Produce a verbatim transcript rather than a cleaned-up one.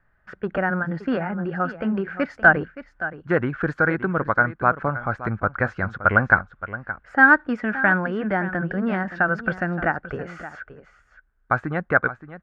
Pikiran manusia di hosting di Firstory. Jadi, Firstory itu merupakan platform hosting podcast yang super lengkap. Sangat user-friendly dan tentunya seratus persen gratis. Pastinya tiap